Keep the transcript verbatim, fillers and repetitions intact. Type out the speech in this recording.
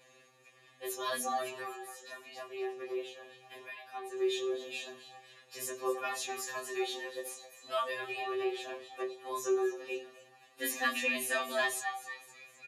This was Lolly Government's W W F Radiation and Rare Conservation Relation to support grassroots conservation efforts, not only in Malaysia, but also globally. This country is so blessed.